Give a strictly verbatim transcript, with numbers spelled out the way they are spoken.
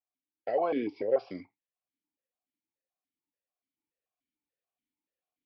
Ah ouais, c'est vrai ça.